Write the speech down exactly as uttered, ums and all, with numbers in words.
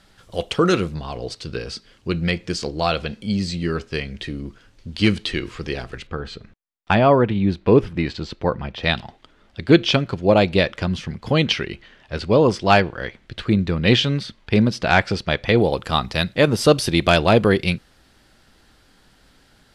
Alternative models to this would make this a lot of an easier thing to give to for the average person. I already use both of these to support my channel. A good chunk of what I get comes from Cointree, as well as LBRY, between donations, payments to access my paywalled content, and the subsidy by LBRY Incorporated.